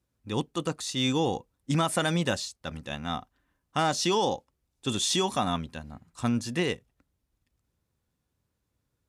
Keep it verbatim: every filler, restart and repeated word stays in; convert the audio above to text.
で、オットタクシーを今更見出したみたいな話をちょっとしようかなみたいな感じで